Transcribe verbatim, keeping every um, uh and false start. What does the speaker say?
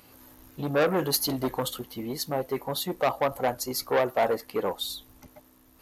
L'immeuble de style déconstructivisme a été conçu par Juan Francisco Álvarez Quirós.